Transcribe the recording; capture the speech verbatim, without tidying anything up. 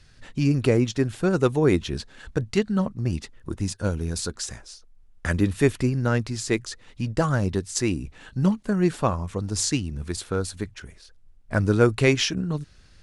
He engaged in further voyages, but did not meet with his earlier success, and in fifteen ninety-six he died at sea, not very far from the scene of his first victories, and the location of